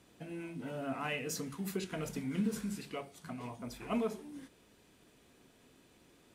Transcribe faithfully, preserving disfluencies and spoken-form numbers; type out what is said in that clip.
äh, I S und Two Fish kann das Ding mindestens. Ich glaube, es kann auch noch ganz viel anderes.